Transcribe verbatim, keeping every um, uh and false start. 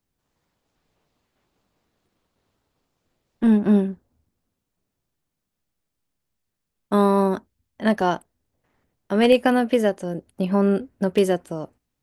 うんうん。ああ、なんか、アメリカのピザと日本のピザと